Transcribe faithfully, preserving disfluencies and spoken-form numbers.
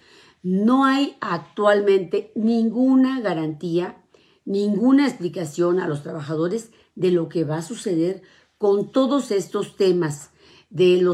No hay actualmente ninguna garantía, ninguna explicación a los trabajadores de lo que va a suceder con todos estos temas de los